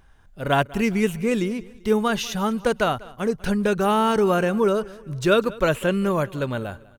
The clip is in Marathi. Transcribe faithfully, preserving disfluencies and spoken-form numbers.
रात्री वीज गेली तेव्हा शांतता आणि थंडगार वाऱ्यामुळं जग प्रसन्न वाटलं मला.